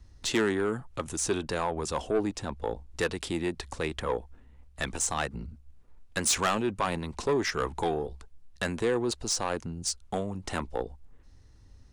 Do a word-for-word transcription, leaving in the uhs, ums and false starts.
interior of the citadel was a holy temple dedicated to Cleito and Poseidon, and surrounded by an enclosure of gold, and there was Poseidon's own temple.